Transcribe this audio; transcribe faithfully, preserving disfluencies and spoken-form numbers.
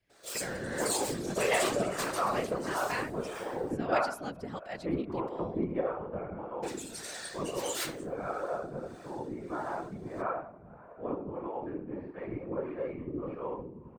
So I just love to help educate people.